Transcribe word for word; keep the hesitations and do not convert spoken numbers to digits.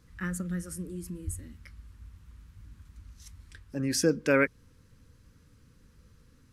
and sometimes doesn't use music. And you said direct